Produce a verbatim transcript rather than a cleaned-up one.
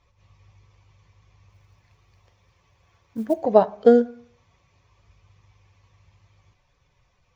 Буква «ы».